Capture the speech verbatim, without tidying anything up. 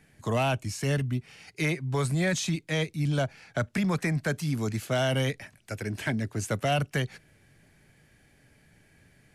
croati, serbi e bosniaci. È il primo tentativo di fare, da trent'anni a questa parte,